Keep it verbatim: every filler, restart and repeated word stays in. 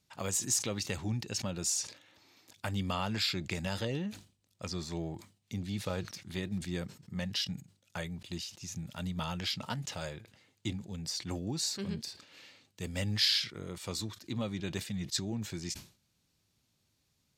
Aber es ist, glaube ich, der Hund erstmal das Animalische generell. Also so, inwieweit werden wir Menschen eigentlich diesen animalischen Anteil in uns los? Mhm. Und der Mensch äh, versucht immer wieder Definitionen für sich